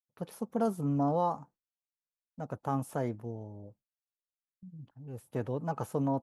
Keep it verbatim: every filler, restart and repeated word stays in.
トキソプラズマは、なんか単細胞ですけど、なんかその